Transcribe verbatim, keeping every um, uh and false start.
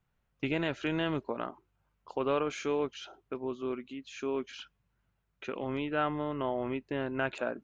دیگه نفرین نمی کنم. خدا رو شکر، به بزرگیت شکر که امیدم رو ناامید نکردی.